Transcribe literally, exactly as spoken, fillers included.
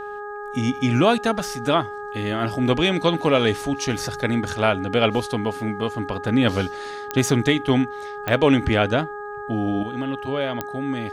היא, היא לא הייתה בסדרה. אנחנו מדברים קודם כל על העיפות של שחקנים בכלל, נדבר על בוסטון באופן, באופן פרטני, אבל ג'ייסון טייטום היה באולימפיאדה, הוא, אם אני לא טועה, המקום